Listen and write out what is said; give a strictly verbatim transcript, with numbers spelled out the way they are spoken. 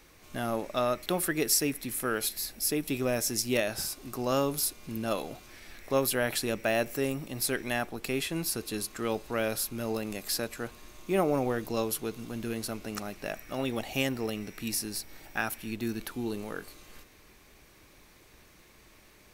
Now, uh, don't forget safety first. Safety glasses, yes. Gloves, no. Gloves are actually a bad thing in certain applications, such as drill press, milling, et cetera. You don't want to wear gloves when, when doing something like that. Only when handling the pieces after you do the tooling work.